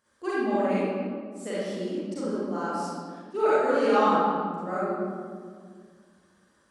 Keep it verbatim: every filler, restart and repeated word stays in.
Good morning, said he to Little Claus. You are early on, the Rogue.